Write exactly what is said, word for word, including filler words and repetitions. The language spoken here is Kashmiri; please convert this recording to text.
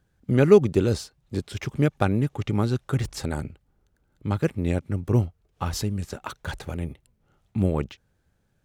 مےٚ لوٚگ دلس ز ژٕ چھکھ مےٚ پننہ کٹھِ منٛزٕ کٔڈتھ ژھٕنان مگر نیرنہٕ برٛونٛہہ آسٕے مےٚ ژےٚ اکھ کتھ ونٕنۍ۔ موج